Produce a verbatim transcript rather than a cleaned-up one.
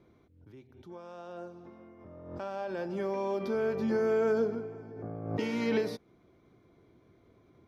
Victoire à l'agneau de Dieu, il est